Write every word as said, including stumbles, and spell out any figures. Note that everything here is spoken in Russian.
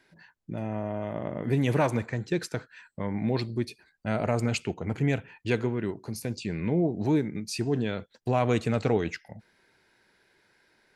вернее, в разных контекстах может быть разная штука. Например, я говорю: Константин, ну, вы сегодня плаваете на троечку.